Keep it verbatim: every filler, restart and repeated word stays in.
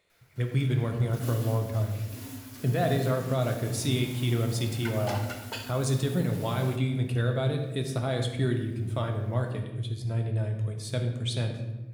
that we've been working on for a long time. And that is our product of C eight keto M C T oil. How is it different and why would you even care about it? It's the highest purity you can find in the market, which is ninety-nine point seven percent.